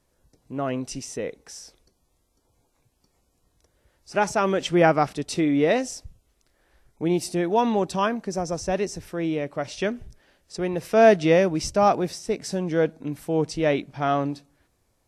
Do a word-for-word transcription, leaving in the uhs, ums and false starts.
ninety-six. So that's how much we have after two years. We need to do it one more time because, as I said, it's a three-year question. So in the third year, we start with six hundred forty-eight pounds